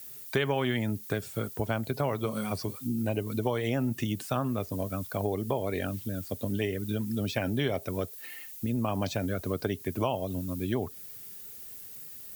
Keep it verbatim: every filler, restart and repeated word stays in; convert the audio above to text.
Det var ju inte för, på femtiotalet, då, alltså, när det, det var ju en tidsanda som var ganska hållbar egentligen, så att de levde, de, de kände ju att det var ett, min mamma kände ju att det var ett riktigt val hon hade gjort.